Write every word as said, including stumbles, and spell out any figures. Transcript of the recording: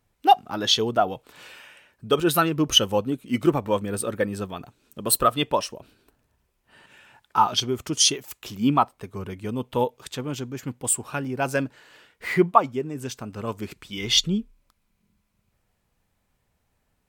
No, ale się udało. Dobrze, że z nami był przewodnik i grupa była w miarę zorganizowana, no bo sprawnie poszło. A żeby wczuć się w klimat tego regionu, to chciałbym, żebyśmy posłuchali razem chyba jednej ze sztandarowych pieśni.